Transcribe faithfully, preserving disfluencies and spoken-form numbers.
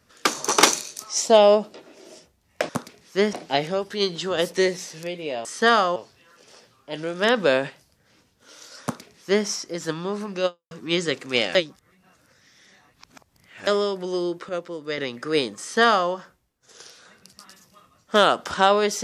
So, this, I hope you enjoyed this video. So, and remember, this is a Move and Go Music Man. Yellow, blue, purple, red, and green. So, huh, power